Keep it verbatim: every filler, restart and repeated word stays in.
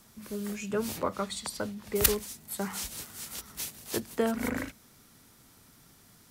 Будем ждем, пока все соберутся.